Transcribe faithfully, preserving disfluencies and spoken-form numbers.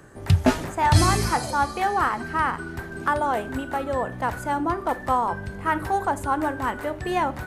แซลมอนผัดซอสเปรี้ยวหวานค่ะอร่อยมีประโยชน์กับแซลมอนกรอบๆทานคู่กับซอสหวานๆเปรี้ยวๆ